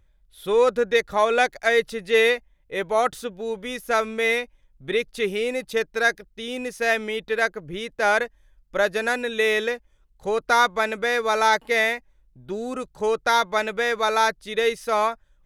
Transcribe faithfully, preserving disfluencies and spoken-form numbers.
शोध देखौलक अछि जे एबॉट्स बूबी सबमे वृक्षहीन क्षेत्रक तीन सय मीटरक भीतर प्रजनन लेल खोता बनबयवलाकेँ दूर खोता बनबयवला चिड़ैसँ